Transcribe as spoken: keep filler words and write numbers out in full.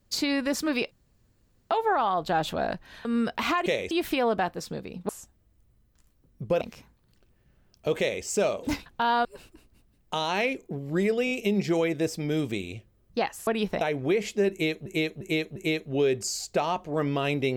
to this movie. Overall, Joshua, um, how do, okay. do you feel about this movie? But okay, so um, I really enjoy this movie. Yes. What do you think? I wish that it it it it would stop reminding